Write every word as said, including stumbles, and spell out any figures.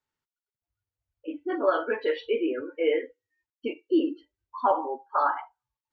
A similar British idiom is to eat humble pie.